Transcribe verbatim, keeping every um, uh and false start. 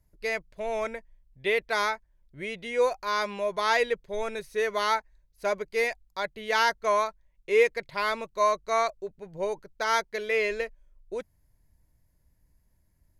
केँ phone, data, video आ mobile phone सेवा सभकेँ अँटिया कऽ एक ठाम कऽ कऽ उपभोक्ताक लेल उच्च